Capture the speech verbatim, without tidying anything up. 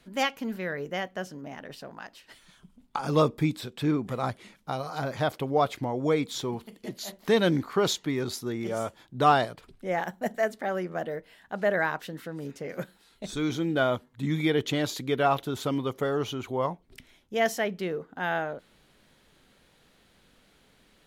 that can vary. That doesn't matter so much. I love pizza too, but I, I, I have to watch my weight, so it's thin and crispy is the uh, diet. Yeah, that's probably better a better option for me too. Susan, uh, do you get a chance to get out to some of the fairs as well? Yes, I do. Uh,